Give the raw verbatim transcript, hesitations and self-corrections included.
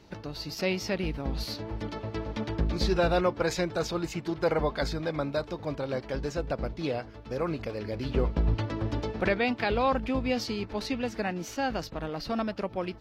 y seis heridos. Un ciudadano presenta solicitud de revocación de mandato contra la alcaldesa tapatía, Verónica Delgadillo. Prevén calor, lluvias y posibles granizadas para la zona metropolitana.